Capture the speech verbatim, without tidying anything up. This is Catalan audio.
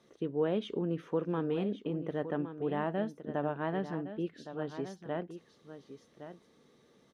distribueix uniformement entre temporades, de vegades amb pics registrats